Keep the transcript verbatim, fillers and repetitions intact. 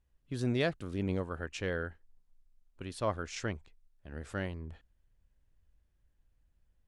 He was in the act of leaning over her chair, but he saw her shrink and refrained.